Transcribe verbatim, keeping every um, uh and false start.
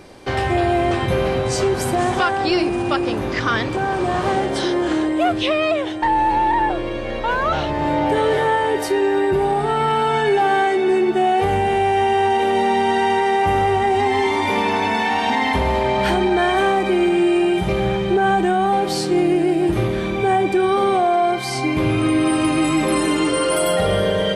Fuck you, you fucking cunt. You okay?